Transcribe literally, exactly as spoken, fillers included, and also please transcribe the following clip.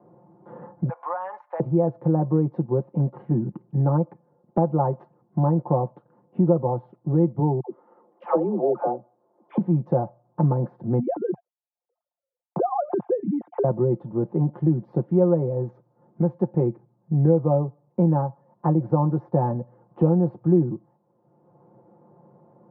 The brands that he has collaborated with include Nike, Bud Light, Minecraft, Hugo Boss, Red Bull, Johnny Walker, Beefeater, amongst many others. The artists that he's collaborated with include Sophia Reyes, Mister Pig, Nervo, Inna, Alexandra Stan, Jonas Blue,